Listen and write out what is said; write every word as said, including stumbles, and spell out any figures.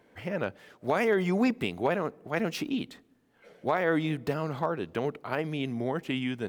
Hannah, why are you weeping? Why don't, why don't you eat? Why are you downhearted? Don't I mean more to you than